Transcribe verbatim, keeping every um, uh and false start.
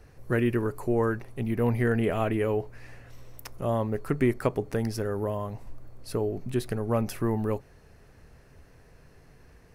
ready to record and you don't hear any audio, um, there could be a couple things that are wrong. So I'm just going to run through them real quick.